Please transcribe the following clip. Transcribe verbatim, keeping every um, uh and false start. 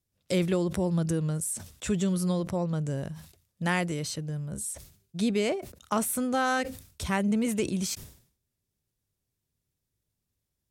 evli olup olmadığımız, çocuğumuzun olup olmadığı, nerede yaşadığımız gibi aslında kendimizle ilişki